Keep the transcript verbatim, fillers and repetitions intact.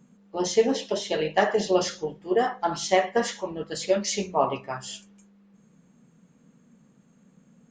La seva especialitat és l'escultura amb certes connotacions simbòliques.